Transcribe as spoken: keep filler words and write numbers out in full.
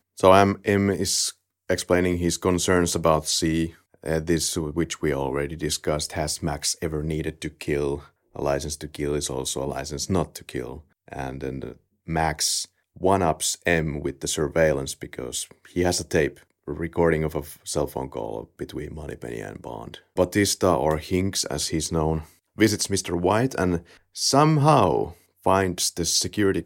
So M, M is explaining his concerns about C. Uh, this, which we already discussed, has Max ever needed to kill? A license to kill is also a license not to kill. And then the Max one-ups M with the surveillance because he has a tape, a recording of a cell phone call between Moneypenny and Bond. Bautista, or Hinks as he's known, visits Mister White and somehow finds the security